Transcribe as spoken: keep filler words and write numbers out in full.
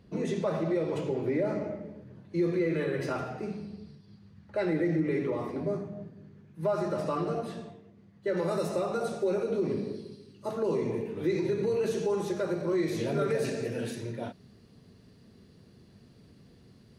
Υπάρχει μια ομοσπονδία η οποία είναι ανεξάρτητη, κάνει regulate το άθλημα, βάζει τα standards και με αυτά τα standards πορεύονται όλοι. Απλό είναι. Δεν, δεν μπορεί να σηκώνει σε κάθε πρωί εσύ να λες.